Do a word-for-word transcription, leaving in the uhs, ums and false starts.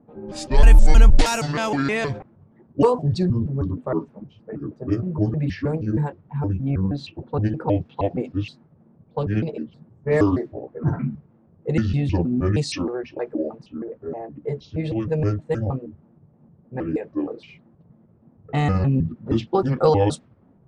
Started from the bottom, now we're here. Welcome to the Windows Today I'm going to be showing you how, how to use a plugin called Plugmeter. Plugin is very popular. It is used on many servers like the ones here, and it's usually the main thing on many of those. And this plugin allows